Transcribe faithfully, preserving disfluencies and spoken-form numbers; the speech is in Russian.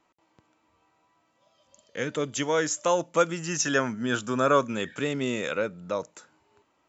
этот девайс стал победителем в международной премии red dot